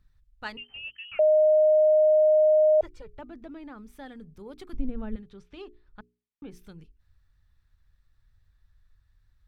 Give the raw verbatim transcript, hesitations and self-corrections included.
పని చట్టబద్ధమైన అంశాలను దోచుకు తినేవాళ్లను చూస్తే అసహ్యం వేస్తుంది.